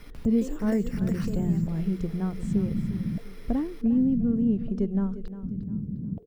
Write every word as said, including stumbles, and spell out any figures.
It is hard to understand why he did not see it, but I really believe he did not.